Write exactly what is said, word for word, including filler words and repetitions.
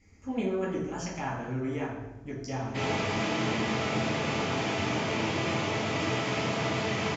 พรุ่งนี้เป็นวันหยุดราชการนะรู้หรือยังหยุดยาว